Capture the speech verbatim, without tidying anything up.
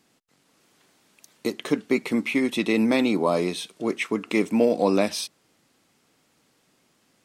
It could be computed in many ways which would give more or less